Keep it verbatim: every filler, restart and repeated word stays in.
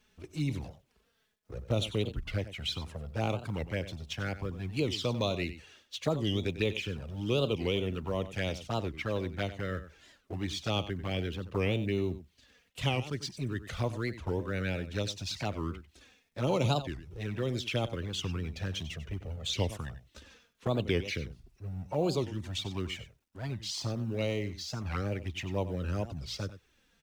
of evil. The best way to protect yourself from it. That'll come up after the chaplain. And you have somebody struggling with addiction. A little bit later in the broadcast, Father Charlie Becker will be stopping by. There's a brand new Catholics in Recovery program out I just discovered. And I want to help you. And during this chaplain, I get so many intentions from people who are suffering from addiction. I'm always looking for a solution, right? Some way, somehow to get your loved one help and to set